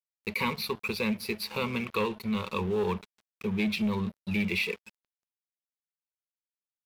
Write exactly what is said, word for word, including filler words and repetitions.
the Council presents its Herman Goldner Award to regional leadership.